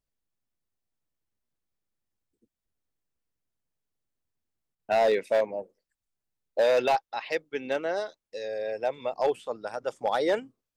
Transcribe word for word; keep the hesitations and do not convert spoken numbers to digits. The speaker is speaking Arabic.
ايوه فاهم قصدك. أه لا، احب ان انا أه لما اوصل لهدف معين